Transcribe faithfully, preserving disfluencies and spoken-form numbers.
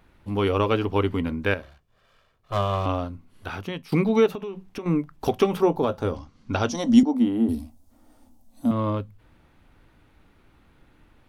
뭐 여러 가지로 벌이고 있는데 아, 나중에 중국에서도 좀 걱정스러울 것 같아요. 나중에 미국이 어,